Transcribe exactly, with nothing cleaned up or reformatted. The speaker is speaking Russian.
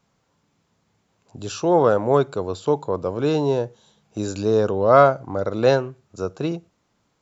дешевая мойка высокого давления из леруа мерлен за три